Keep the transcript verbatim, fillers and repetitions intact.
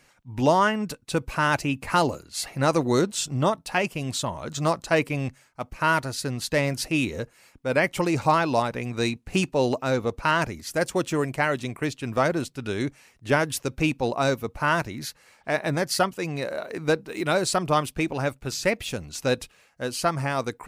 blind to party colours. In other words, not taking sides, not taking a partisan stance here, but actually highlighting the people over parties. That's what you're encouraging Christian voters to do, judge the people over parties. And that's something that, you know, sometimes people have perceptions that uh, somehow the